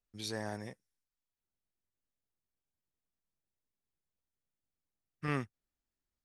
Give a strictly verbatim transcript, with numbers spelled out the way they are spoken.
bize yani. Hı.